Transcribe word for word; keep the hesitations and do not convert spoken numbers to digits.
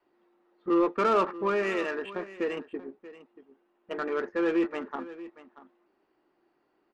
Su doctorado fue en el Shakespeare Institute, en la Universidad de Birmingham.